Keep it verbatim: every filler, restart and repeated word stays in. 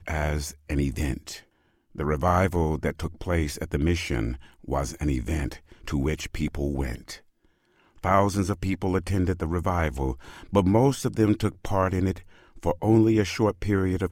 as an event. The revival that took place at the mission was an event to which people went. Thousands of people attended the revival, but most of them took part in it for only a short period of